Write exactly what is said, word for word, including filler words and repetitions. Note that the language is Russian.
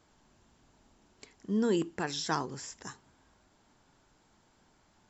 ну и пожалуйста